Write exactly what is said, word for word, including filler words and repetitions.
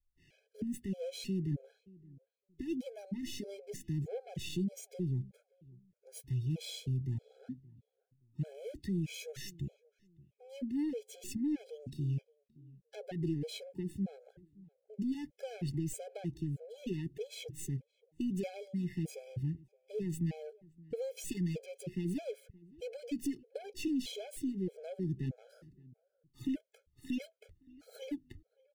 Настоящие дамы. Таги наморщила и без того морщинистый лоб. Настоящие дамы? А это еще что? Не бойтесь, маленькие, ободрила щенков мама. Для каждой собаки в мире отыщутся идеальные хозяева. Я знаю, вы все найдете хозяев и будете очень счастливы в новых домах. Хлюп, хлюп, хлюп.